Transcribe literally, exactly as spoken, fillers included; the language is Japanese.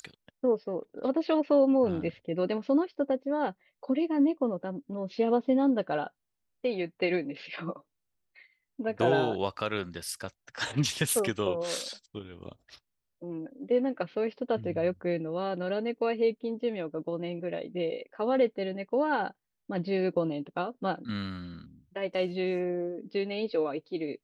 けどね。そうそう。私もそう思うんではい。すけど、でもその人たちは、これが猫のたの幸せなんだからって言ってるんですよ。だから、どうわかるんですかって感じですそうけど、そそれは。う。うん。で、なんかそういう人たちがようん。く言うのは、野良猫は平均寿命がごねんぐらいで、飼われてる猫は、まあじゅうごねんとか、まあ、うん。だいたいじゅう、じゅうねん以上は生きる